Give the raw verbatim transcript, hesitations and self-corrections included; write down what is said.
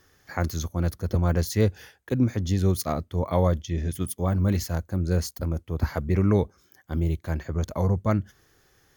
ሓንቲ ዝኾነት ከተማ ደሴ ቅድሚ ሕጂ ዘውፃእቶ ኣዋጅ ህጹጽ እዋን መሊሳ ከም ዘስጠመቶ ተሓቢሩሉ ኣሜሪካን ሕብረት ኣውሮፓን